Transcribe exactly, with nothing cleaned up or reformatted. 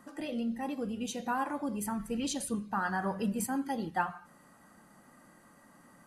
Inoltre l'incarico di viceparroco di San Felice sul Panaro e di Santa Rita.